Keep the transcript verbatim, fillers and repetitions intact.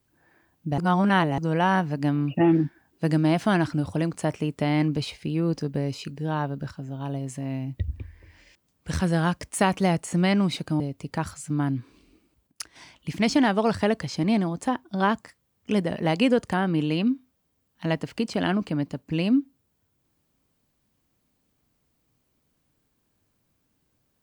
בהגרון העלה גדולה, וגם, כן. וגם מאיפה אנחנו יכולים קצת להיטען בשפיות ובשגרה, ובחזרה לאיזה, בחזרה קצת לעצמנו, שכמובן תיקח זמן. לפני שנעבור לחלק השני, אני רוצה רק לד... להגיד עוד כמה מילים, על התפקיד שלנו כמטפלים,